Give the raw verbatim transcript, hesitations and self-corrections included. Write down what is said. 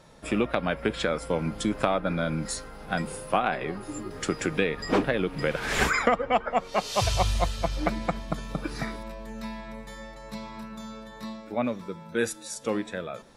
If you look at my pictures from two thousand five to today, don't I look better? One of the best storytellers.